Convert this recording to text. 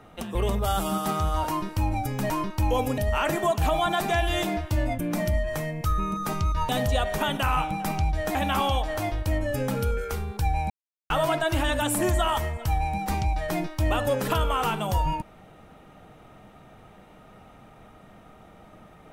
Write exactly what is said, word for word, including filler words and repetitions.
Omuntu aribo kawana geli Nanjia panda Enao Aba watani hayaga siza Bako kamala no